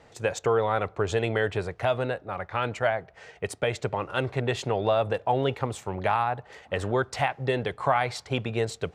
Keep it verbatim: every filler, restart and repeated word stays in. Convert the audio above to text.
to that storyline of presenting marriage as a covenant, not a contract. It's based upon unconditional love that only comes from God. As we're tapped into Christ, He begins to